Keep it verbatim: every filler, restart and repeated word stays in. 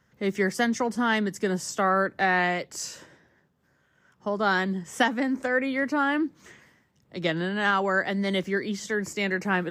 If you're Central Time, it's going to start at, hold on, seven thirty your time. Again, in an hour. And then if you're Eastern Standard Time,